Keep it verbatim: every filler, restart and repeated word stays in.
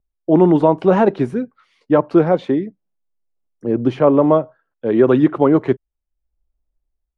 onun uzantılı herkesi yaptığı her şeyi e, dışarılama e, ya da yıkma, yok etme